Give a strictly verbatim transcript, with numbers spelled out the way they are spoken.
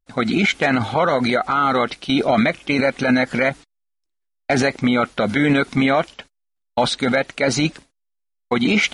hogy Isten haragja árad ki a megtéretlenekre, ezek miatt a bűnök miatt, az következik, hogy Isten